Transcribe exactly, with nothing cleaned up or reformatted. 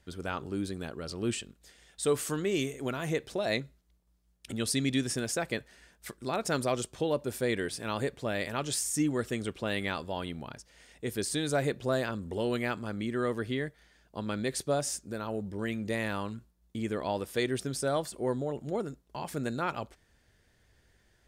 was without losing that resolution. So for me, when I hit play, and you'll see me do this in a second, for a lot of times I'll just pull up the faders and I'll hit play and I'll just see where things are playing out volume-wise. If as soon as I hit play, I'm blowing out my meter over here on my mix bus, then I will bring down either all the faders themselves, or more, more than often than not, I'll